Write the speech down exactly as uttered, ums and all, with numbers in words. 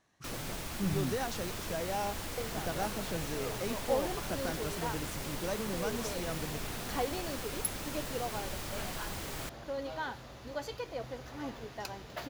הוא יודע שהיה את הרחש הזה איפה חתן פרס נובל לספרות, אולי במובן מסוים באמת. 갈리는 소리? 그게 들어가야 돼. 그러니까 누가 시킬 때 옆에서 가만히 있다가